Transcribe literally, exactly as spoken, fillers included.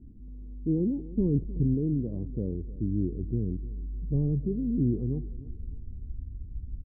We are not trying to commend ourselves to you again, but are giving you an option.